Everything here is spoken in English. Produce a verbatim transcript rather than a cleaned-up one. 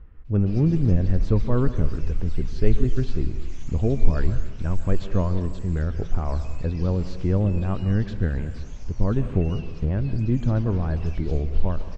When the wounded men had so far recovered that they could safely proceed, the whole party, now quite strong in its numerical power, as well as skill and mountaineer experience, departed for, and in due time arrived at the old park.